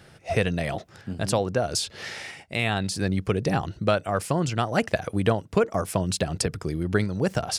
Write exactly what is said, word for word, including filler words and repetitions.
hit a nail. Mm-hmm. That's all it does. And then you put it down. But our phones are not like that. We don't put our phones down typically. We bring them with us.